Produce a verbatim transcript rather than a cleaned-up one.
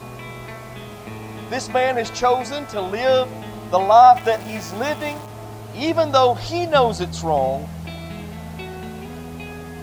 This man has chosen to live the life that he's living, even though he knows it's wrong.